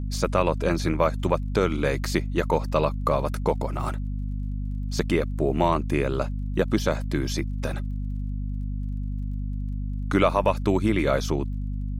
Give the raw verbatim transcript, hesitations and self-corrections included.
missä talot ensin vaihtuvat tölleiksi ja kohta lakkaavat kokonaan. Se kieppuu maantiellä ja pysähtyy sitten. Kylä havahtuu hiljaisuuteen,